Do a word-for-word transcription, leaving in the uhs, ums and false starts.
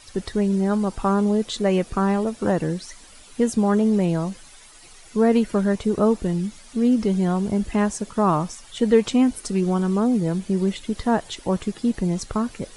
between them, upon which lay a pile of letters, his morning mail, ready for her to open, read to him, and pass across, should there chance to be one among them he wished to touch or to keep in his pocket.